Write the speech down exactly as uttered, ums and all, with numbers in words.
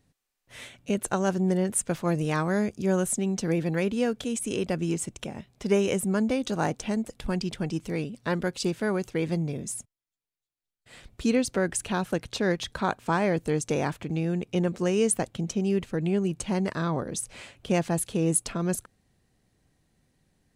It's eleven minutes before the hour. You're listening to Raven Radio, K C A W Sitka. Today is Monday, July tenth, twenty twenty-three. I'm Brooke Schaefer with Raven News. Petersburg's Catholic Church caught fire Thursday afternoon in a blaze that continued for nearly ten hours. K F S K's Thomas